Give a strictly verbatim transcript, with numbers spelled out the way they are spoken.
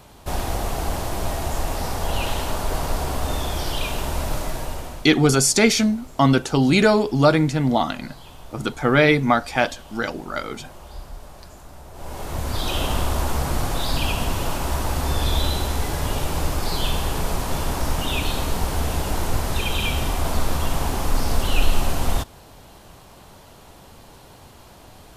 It was a station on the Toledo-Ludington line of the Paray-Marquette Railroad.